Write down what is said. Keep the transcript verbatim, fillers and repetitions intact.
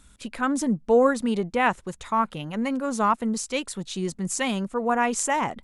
She comes and bores me to death with talking and then goes off and mistakes what she has been saying for what I said.